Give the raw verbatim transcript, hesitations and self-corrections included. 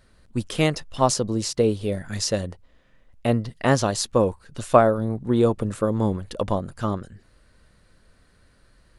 "We can't possibly stay here," I said, and as I spoke, the firing reopened for a moment upon the common.